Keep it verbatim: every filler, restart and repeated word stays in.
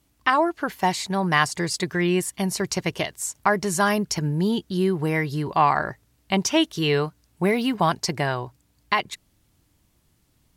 Our professional master's degrees and certificates are designed to meet you where you are and take you where you want to go. At